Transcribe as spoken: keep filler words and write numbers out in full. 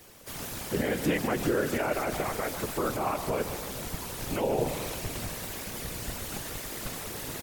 They're going to take my jersey. I, I, I prefer not, but no.